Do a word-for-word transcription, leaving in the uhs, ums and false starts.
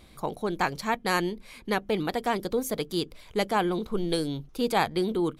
ของคนต่างชาตินั้นนับเป็นมาตรการกระตุ้นเศรษฐกิจและการลงทุนหนึ่งที่จะดึงดูด